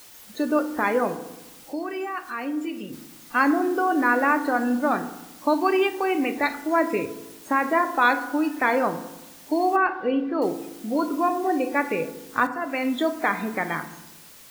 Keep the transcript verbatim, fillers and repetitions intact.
ᱢᱩᱪᱟᱹᱫᱚᱜ ᱛᱟᱭᱚᱢ ᱠᱳᱨᱮᱭᱟ ᱟᱹᱭᱤᱱᱡᱤᱵᱤ ᱟᱱᱚᱱᱫᱚ ᱱᱟᱞᱟ ᱪᱚᱱᱫᱨᱚᱱ ᱠᱷᱚᱵᱚᱨᱤᱭᱟᱹ ᱠᱚᱭ ᱢᱮᱛᱟᱫ ᱠᱚᱣᱟ ᱡᱮ ᱥᱟᱡᱟ ᱯᱟᱥ ᱦᱩᱭ ᱛᱟᱭᱚᱢ ᱠᱳᱣᱟᱜ ᱟᱹᱭᱠᱟᱹᱣ ᱵᱳধগম্য ᱞᱮᱠᱟᱛᱮ ᱟᱥᱟᱵᱮᱧᱡᱚᱠ ᱛᱟᱦᱮᱸ ᱠᱟᱱᱟ ᱾